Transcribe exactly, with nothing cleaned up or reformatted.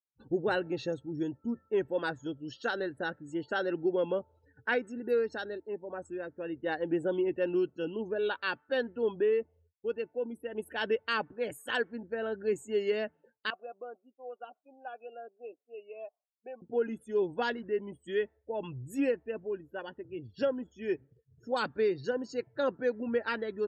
Vous pouvez avoir une chance pour jouer toute information sur channel ça qui c'est channel gouvernement Haïti Libéré channel information et actualité et mes amis internautes nouvelle là à peine tombée côté commissaire Miscadé après ça le fin faire l'engraisser hier après bandit on a fin la l'engraisser hier même policier validé monsieur comme directeur police parce que Jean monsieur frappé Jean monsieur campé goumé anèg